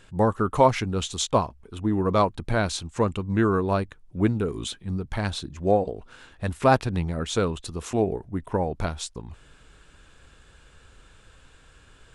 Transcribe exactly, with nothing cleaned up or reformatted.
Barker cautioned us to stop as we were about to pass in front of mirror-like windows in the passage wall, and flattening ourselves to the floor, we crawled past them.